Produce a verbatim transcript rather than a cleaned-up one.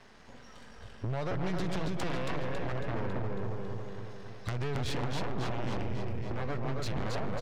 మొదటి నుంచి చూస్తే అదే విషయం మొదటి నుంచి